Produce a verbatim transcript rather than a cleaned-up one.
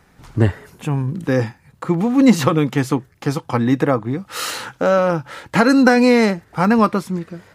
네. 좀, 네. 그 부분이 저는 계속, 계속 걸리더라고요. 어, 다른 당의 반응 어떻습니까?